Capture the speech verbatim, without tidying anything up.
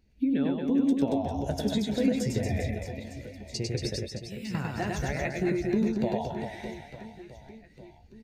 You know, bootball. That's what you played today. Jacob said, yeah, that's right, I played bootball.